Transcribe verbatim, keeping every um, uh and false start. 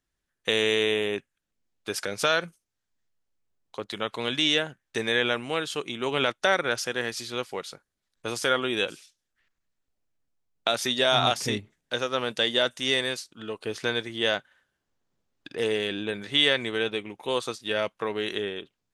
eh, descansar, continuar con el día, tener el almuerzo y luego en la tarde hacer ejercicio de fuerza. Eso será lo ideal. Así ya, Ah, ok. así, exactamente, ahí ya tienes lo que es la energía, eh, la energía, niveles de glucosas ya prove- eh,